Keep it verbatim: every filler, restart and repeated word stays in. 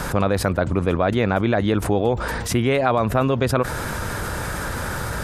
zona de Santa Cruz del Valle, en Ávila. Allí el fuego sigue avanzando pese a los